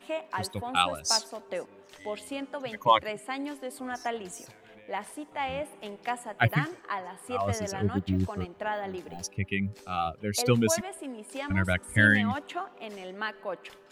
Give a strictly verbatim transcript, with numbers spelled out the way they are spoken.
Crystal Palace. Por ciento veintitrés años de su natalicio. La cita es en Casa Terán a las siete de la noche con entrada libre. Uh, el jueves iniciamos Cine ocho en el Mac ocho.